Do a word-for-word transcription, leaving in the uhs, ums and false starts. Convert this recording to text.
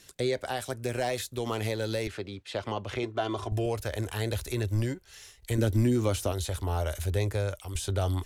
En je hebt eigenlijk de reis door mijn hele leven... die zeg maar begint bij mijn geboorte en eindigt in het nu. En dat nu was dan zeg maar, even denken, Amsterdam,